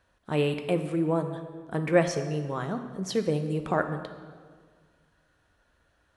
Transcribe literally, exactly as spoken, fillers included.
I ate every one, undressing meanwhile and surveying the apartment.